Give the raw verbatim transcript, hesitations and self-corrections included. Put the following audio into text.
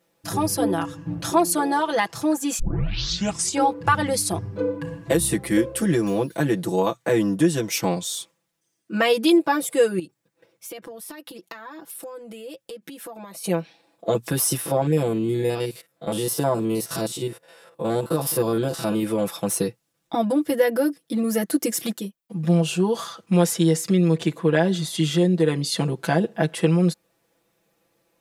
Transsonore. Transsonore, la transition par le son. Est-ce que tout le monde a le droit à une deuxième chance? Maïdine pense que oui. C'est pour ça qu'il a fondé Epiformation. On peut s'y former en numérique, en gestion administrative ou encore se remettre à niveau en français. En bon pédagogue, il nous a tout expliqué. Bonjour, moi c'est Yasmine Mokekola, je suis jeune de la mission locale. Actuellement, nous